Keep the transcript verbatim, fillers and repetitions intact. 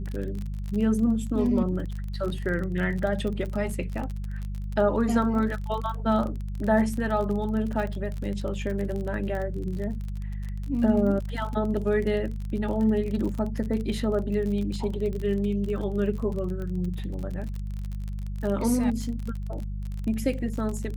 Eee, yazılım üstüne Hı hı. uzmanlaşmaya çalışıyorum. Yani daha çok yapay zekâ. Eee, o yüzden Evet. böyle bu alanda dersler aldım. Onları takip etmeye çalışıyorum elimden geldiğince. Hı Eee, hı. bir yandan da böyle yine onunla ilgili ufak tefek iş alabilir miyim, işe girebilir miyim diye onları kovalıyorum rutin olarak. Eee, onun Güzel. dışında da yüksek lisans yapıp